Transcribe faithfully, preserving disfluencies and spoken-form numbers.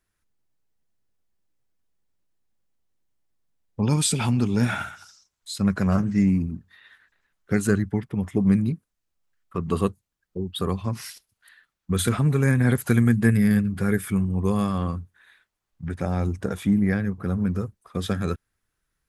والله بس الحمد لله. بس انا كان عندي كذا ريبورت مطلوب مني، فاتضغطت أوي بصراحة. بس الحمد لله يعني عرفت الم الدنيا، يعني انت عارف الموضوع بتاع التقفيل يعني وكلام من ده. خلاص احنا ده